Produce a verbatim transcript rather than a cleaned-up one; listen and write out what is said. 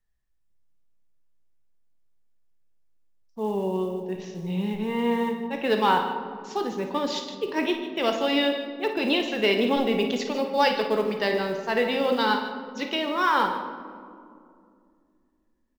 そうですね。だけど、まあ、そうですね、この首都に限ってはそういうよくニュースで日本でメキシコの怖いところみたいなされるような事件は